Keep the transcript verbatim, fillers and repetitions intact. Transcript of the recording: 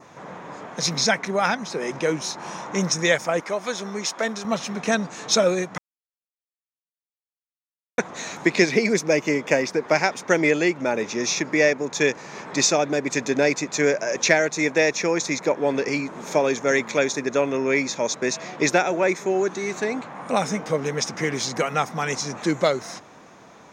That's exactly what happens to it. It goes into the F A coffers and we spend as much as we can. So it... Because he was making a case that perhaps Premier League managers should be able to decide maybe to donate it to a, a charity of their choice. He's got one that he follows very closely, the Donna Louise Hospice. Is that a way forward, do you think? Well, I think probably Mister Pulis has got enough money to do both.